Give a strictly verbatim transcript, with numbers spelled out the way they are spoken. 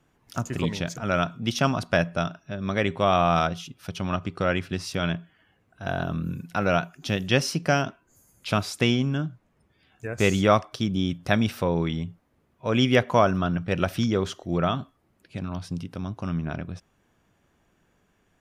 Attrice. Allora, diciamo, aspetta, eh, magari qua ci facciamo una piccola riflessione. Um, allora, c'è Jessica Chastain yes. per gli occhi di Tammy Faye, Olivia Colman per La figlia oscura, che non ho sentito manco nominare questa.